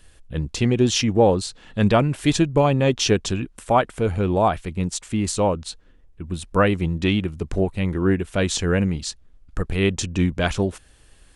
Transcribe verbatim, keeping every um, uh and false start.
and timid as she was, and unfitted by nature to fight for her life against fierce odds, it was brave indeed of the poor kangaroo to face her enemies, prepared to do battle.